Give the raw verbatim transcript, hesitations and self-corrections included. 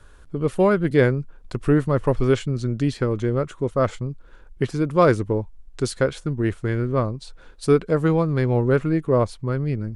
But before I begin to prove my propositions in detailed geometrical fashion, it is advisable to sketch them briefly in advance, so that everyone may more readily grasp my meaning.